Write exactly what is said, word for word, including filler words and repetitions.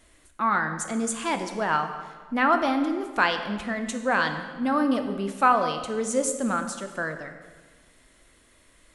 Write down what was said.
arms, and his head as well, now abandoned the fight and turned to run, knowing it would be folly to resist the monster further.